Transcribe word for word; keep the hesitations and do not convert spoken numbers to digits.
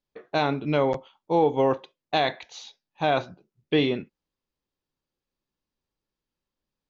and no overt acts had been